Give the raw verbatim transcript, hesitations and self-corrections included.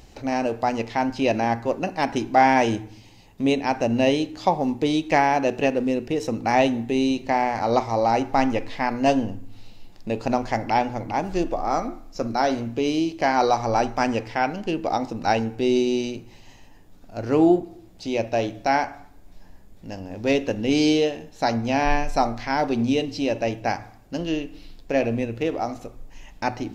thằng nào được bài nhật khăn chia na cột nắng ạt thị bài miền ạt tần ấy khó hồng pi ca để pre được miền phía sầm đai pi ca Allah lại bài nhật khăn nâng được khả năng khẳng đam khẳng đám cứ bỏ sầm đai pi ca Allah lại bài nhật khăn cứ bỏ sầm đai pi ru chia tay ta nâng về tần đi sành nha sòng khá bình nhiên chia tay ta nâng cứ pre được miền phía bỏ ạt thị